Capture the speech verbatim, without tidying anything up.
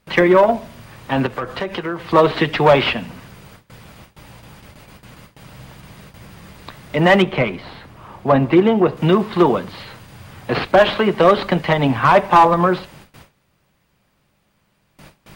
material and the particular flow situation. In any case, when dealing with new fluids, especially those containing high polymers